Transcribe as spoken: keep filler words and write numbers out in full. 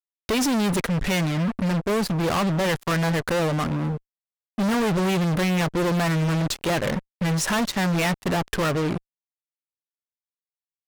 Daisy needs a companion, and the boys would be all the better for another girl among them. You know we believe in bringing up little men and women together, and it is high time we acted up to our belief.